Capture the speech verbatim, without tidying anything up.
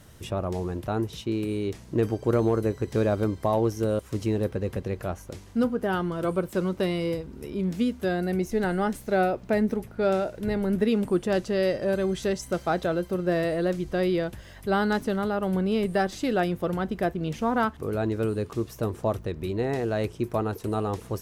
ușoară momentan și ne bucurăm ori de câte ori avem pauză, fugim repede către casă. Nu puteam, Robert, să nu te invit în emisiunea noastră pentru că ne mândrim cu ceea ce reușești să faci alături de elevii tăi la Naționala României, dar și la Informatica Timișoara. La nivelul de club stăm foarte bine, la echipa națională am fost